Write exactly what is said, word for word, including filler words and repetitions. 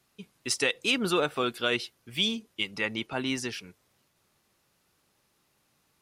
ist er ebenso erfolgreich wie in der nepalesischen.